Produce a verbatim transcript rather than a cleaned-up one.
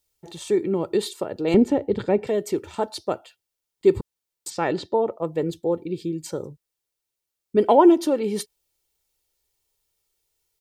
sø nordøst for Atlanta et rekreativt hotspot. Det er på sejlsport og vandsport i det hele taget. Men overnaturlige historier